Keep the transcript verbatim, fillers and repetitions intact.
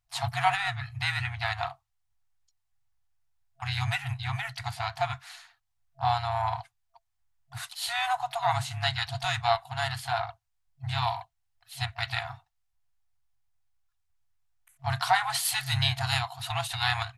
チャクラレベル、レベルみたいな。これ読める、読めるっていうかさ、多分、あの、普通のことかもしんないけど、例えば、この間さ、りょう先輩とよ。俺会話せずに、例えばその人が今